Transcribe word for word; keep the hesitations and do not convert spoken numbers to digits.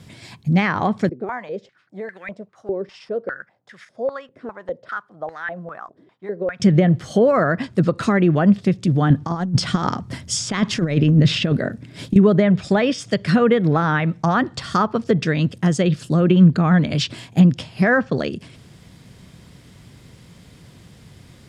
And now for the garnish, you're going to pour sugar to fully cover the top of the lime wheel. You're going to then pour the Bacardi one fifty-one on top, saturating the sugar. You will then place the coated lime on top of the drink as a floating garnish and carefully